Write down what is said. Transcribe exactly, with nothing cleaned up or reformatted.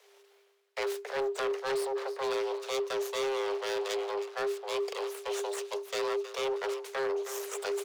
Aufgrund der großen Popularität der Serie war dann noch Hoffnung auf dessen spezielle Game of Thrones